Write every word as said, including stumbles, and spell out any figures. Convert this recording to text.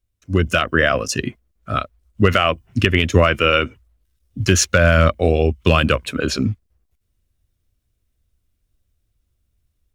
with that reality uh, without giving into either despair or blind optimism.